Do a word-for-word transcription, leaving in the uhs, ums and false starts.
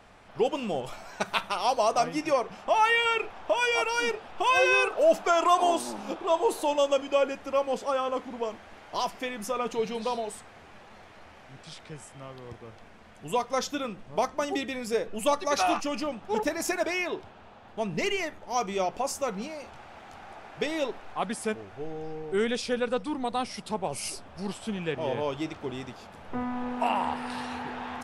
Robin mu? Ama adam hayır. gidiyor. Hayır. Hayır hayır. Hayır. Of be Ramos. Oh. Ramos son anda müdahale etti. Ramos ayağına kurban. Aferin sana çocuğum Ramos. Müthiş kessin abi orada. Uzaklaştırın. Bakmayın birbirinize. Uzaklaştır çocuğum. İtelesene Bale. Lan nereye abi ya? Paslar niye? Bale. Abi sen Oho. öyle şeylerde durmadan şuta bas. Vursun ileriye. Oho yedik golü yedik. Ah.